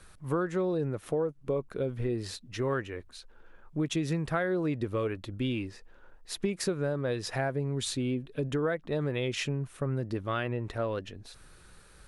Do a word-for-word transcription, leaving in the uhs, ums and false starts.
Virgil, in the fourth book of his Georgics, which is entirely devoted to bees, speaks of them as having received a direct emanation from the divine intelligence.